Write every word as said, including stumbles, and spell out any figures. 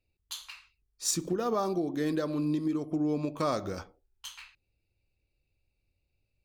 Sikulaba ng'ogenda mu nnimiro ku lw'omukaaga.